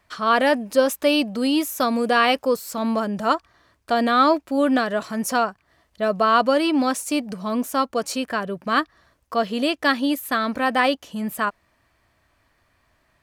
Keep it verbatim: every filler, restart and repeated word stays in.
भारत जस्तै दुई समुदायको सम्बन्ध तनावपूर्ण रहन्छ र बाबरी मस्जिद ध्वंसपछिका रूपमा कहिलेकाहीँ साम्प्रदायिक हिंसा